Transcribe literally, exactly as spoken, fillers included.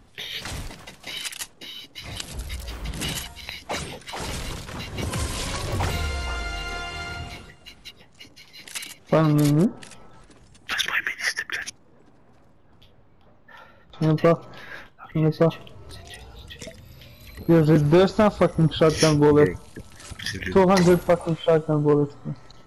Pan Mimi? To jest mój minister, blядь. Tu nie pa. Tu nie pa. There's a, there's some fucking shotgun bullets. two hundred fucking shotgun bullets.